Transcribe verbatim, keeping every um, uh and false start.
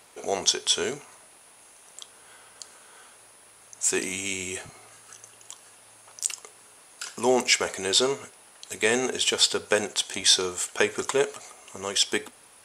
want it to. The launch mechanism again is just a bent piece of paper clip, a nice big